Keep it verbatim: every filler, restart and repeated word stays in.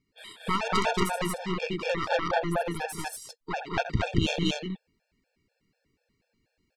Like, like, like, yeah, yeah.